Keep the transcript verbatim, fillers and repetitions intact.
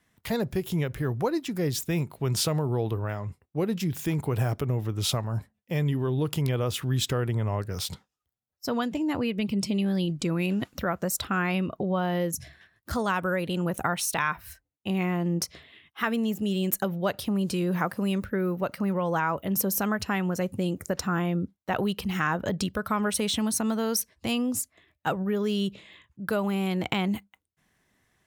kind of picking up here, what did you guys think when summer rolled around? What did you think would happen over the summer? And you were looking at us restarting in August. So one thing that we had been continually doing throughout this time was collaborating with our staff and having these meetings of what can we do? How can we improve? What can we roll out? And so summertime was, I think, the time that we can have a deeper conversation with some of those things, uh, really go in and